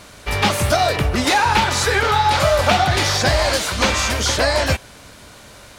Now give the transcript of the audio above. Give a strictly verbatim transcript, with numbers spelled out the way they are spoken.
Постой, я живой, шелест ночью, шелест.